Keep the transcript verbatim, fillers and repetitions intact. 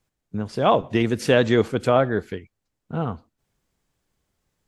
And they'll say, oh, David Saggio Photography. Oh.